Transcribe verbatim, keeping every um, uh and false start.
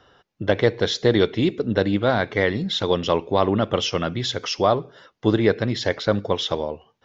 D'aquest estereotip deriva aquell segons el qual una persona bisexual podria tenir sexe amb qualsevol.